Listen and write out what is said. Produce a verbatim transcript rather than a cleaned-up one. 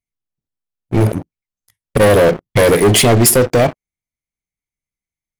Não, pera, pera, eu tinha visto até a